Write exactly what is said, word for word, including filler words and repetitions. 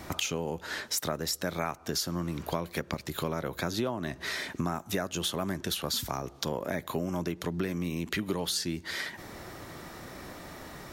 faccio strade sterrate se non in qualche particolare occasione, ma viaggio solamente su asfalto. Ecco, uno dei problemi più grossi